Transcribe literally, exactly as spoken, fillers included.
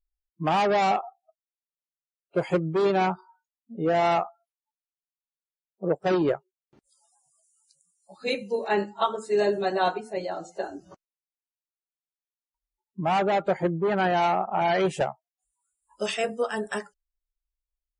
ماذا تحبين يا رقية؟ أحب أن أغسل الملابس يا أستاذ. ماذا تحبين يا عائشة؟ أحب أن أكتب